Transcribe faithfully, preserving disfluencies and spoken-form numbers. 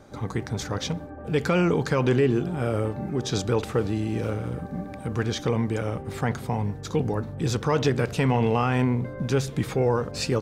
concrete construction. L'école au cœur de l'île, uh, which is built for the uh, British Columbia Francophone School Board, is a project that came online just before C L